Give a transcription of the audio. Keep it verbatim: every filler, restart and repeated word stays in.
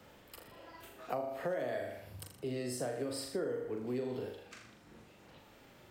Our prayer is that your Spirit would wield it.